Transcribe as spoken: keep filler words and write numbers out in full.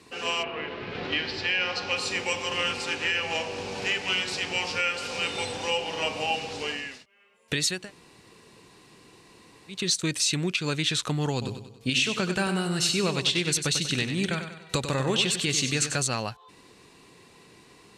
И все спаси, Богородица Дева, ибо еси божественный покров рабом Твоим. Пресвятая свидетельствует всему человеческому роду. Еще когда она носила во чреве Спасителя мира, то пророчески о себе сказала: